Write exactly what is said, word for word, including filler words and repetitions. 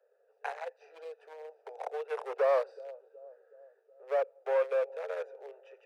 اجرتون با خود خداست و بالاتر از اون چه